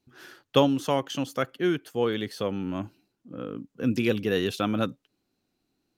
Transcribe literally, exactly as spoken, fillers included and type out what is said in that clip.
De saker som stack ut var ju liksom uh, en del grejer. Så där, men